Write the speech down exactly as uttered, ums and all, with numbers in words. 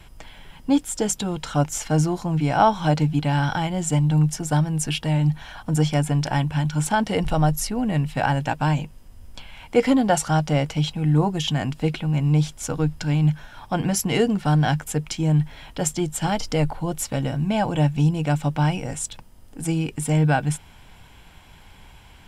Nichtsdestotrotz versuchen wir auch heute wieder eine Sendung zusammenzustellen und sicher sind ein paar interessante Informationen für alle dabei. Wir können das Rad der technologischen Entwicklungen nicht zurückdrehen und müssen irgendwann akzeptieren, dass die Zeit der Kurzwelle mehr oder weniger vorbei ist. Sie selber wissen